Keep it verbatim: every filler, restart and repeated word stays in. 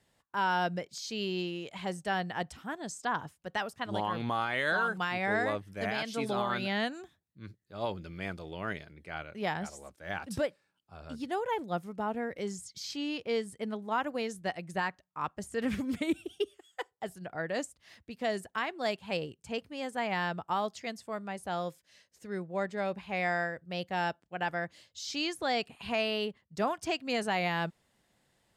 Um, she has done a ton of stuff, but that was kind of like Longmire. Longmire, love that. The Mandalorian. On, oh, The Mandalorian. Gotta, yes. gotta love that. But uh, you know what I love about her is she is in a lot of ways the exact opposite of me as an artist, because I'm like, hey, take me as I am. I'll transform myself through wardrobe, hair, makeup, whatever. She's like, hey, don't take me as I am.